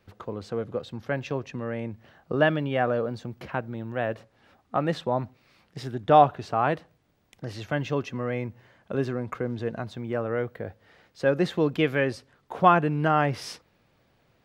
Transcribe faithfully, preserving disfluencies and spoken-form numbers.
of colours. So we've got some French ultramarine, lemon yellow, and some cadmium red. On this one, this is the darker side. This is French ultramarine, alizarin crimson, and some yellow ochre. So this will give us quite a nice